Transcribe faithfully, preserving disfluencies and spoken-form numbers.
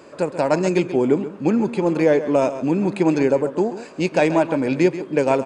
തടഞ്ഞെങ്കിൽ പോലും മുൻ മുഖ്യമന്ത്രിയായിട്ടുള്ള മുൻ മുഖ്യമന്ത്രി ഇടപെട്ടു. ഈ കൈമാറ്റം എൽ ഡി എഫിന്റെ കാലത്ത്